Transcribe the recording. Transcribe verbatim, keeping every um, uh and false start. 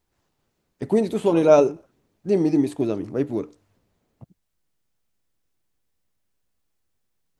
E quindi tu suoni la... Dimmi, dimmi, scusami, vai pure.